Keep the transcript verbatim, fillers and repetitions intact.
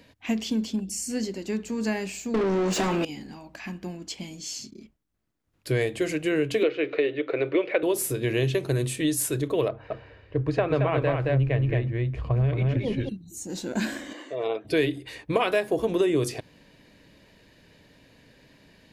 还挺挺刺激的，就住在树屋上面，然后看动物迁徙。对，就是就是这个是可以，就可能不用太多次，就人生可能去一次就够了，就不像那马尔代夫，你感你感觉好像要一直去一次是吧？嗯、呃，对，马尔代夫恨不得有钱。